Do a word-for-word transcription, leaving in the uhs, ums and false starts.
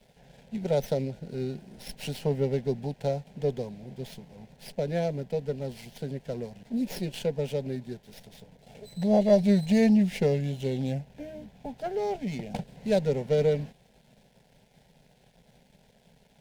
i wracam z przysłowiowego buta do domu, do Suwałk. Wspaniała metoda na zrzucenie kalorii. Nic nie trzeba, żadnej diety stosować. Dwa razy w dzień i wsio jedzenie. Po kalorie. Jadę rowerem.